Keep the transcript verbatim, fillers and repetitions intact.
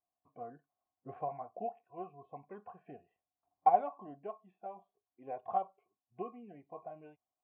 sample, le format court qui creuse vos samples préférés. Alors que le Dirty South et la trap dominent le hip-hop américain,